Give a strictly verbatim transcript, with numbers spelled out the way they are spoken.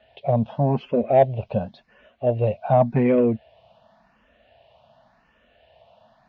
and forceful advocate of the Abiodun